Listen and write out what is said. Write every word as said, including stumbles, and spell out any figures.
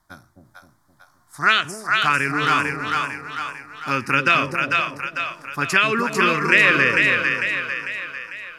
Frați care îl urau, îl trădau, făceau lucruri rele,